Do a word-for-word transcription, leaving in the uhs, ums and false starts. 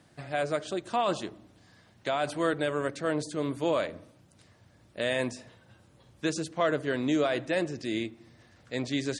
has actually called you. God's word never returns to him void. And this is part of your new identity in Jesus